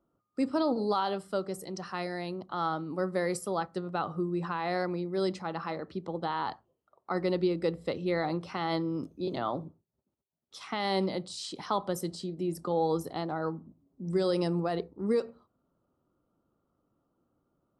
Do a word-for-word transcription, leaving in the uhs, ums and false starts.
We put a lot of focus into hiring. Um, we're very selective about who we hire, and we really try to hire people that are going to be a good fit here and can, you know, can ach- help us achieve these goals and are willing and ready, re-